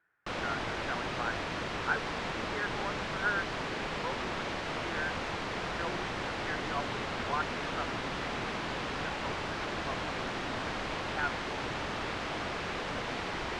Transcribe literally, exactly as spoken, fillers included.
I will be here going for her. Logan will be here. Joe will be here. Y'all will be watching something. Have